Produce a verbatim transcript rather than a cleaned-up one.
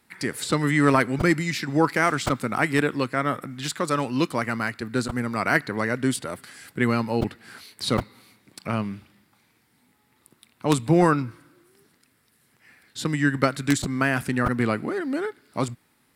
active. Some of you are like, well, maybe you should work out or something. I get it. Look, I don't, just because I don't look like I'm active doesn't mean I'm not active. Like, I do stuff. But anyway, I'm old. So um, I was born, some of you are about to do some math, and you're going to be like, wait a minute. I was